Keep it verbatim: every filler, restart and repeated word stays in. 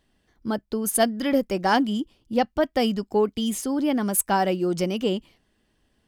ಮತ್ತು ಸದೃಢತೆಗಾಗಿ ಎಪ್ಪತ್ತೈದು ಕೋಟಿ ಸೂರ್ಯನಮಸ್ಕಾರ ಯೋಜನೆಗೆ